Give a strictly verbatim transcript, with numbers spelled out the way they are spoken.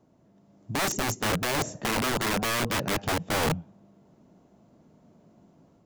This is the best avocado that I can find.